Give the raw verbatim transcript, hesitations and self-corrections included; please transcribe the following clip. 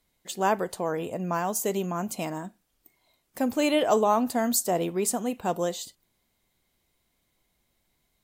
Laboratory in Miles City, Montana, completed a long-term study recently published